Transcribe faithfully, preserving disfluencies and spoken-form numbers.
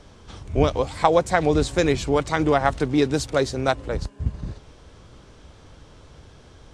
What, how, what time will this finish? What time do I have to be at this place and that place?